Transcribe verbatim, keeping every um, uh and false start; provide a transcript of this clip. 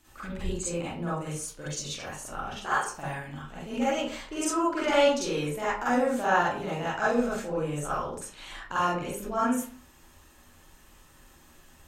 competing at novice British dressage. That's fair enough. I think. I think these are all good ages. They're over, you know, they're over four years old. Um, it's the ones